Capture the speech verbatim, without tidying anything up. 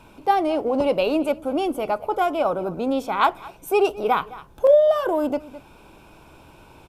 일단은 오늘의 메인 제품인 제가 코닥의 여러분 미니샷 쓰리 이라 폴라로이드